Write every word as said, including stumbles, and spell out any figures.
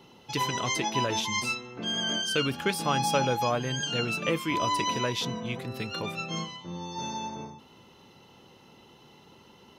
different articulations. So with Chris Hine solo violin, there is every articulation you can think of.